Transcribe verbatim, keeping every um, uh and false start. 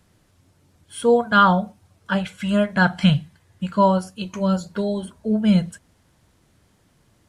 So now I fear nothing, because it was those omens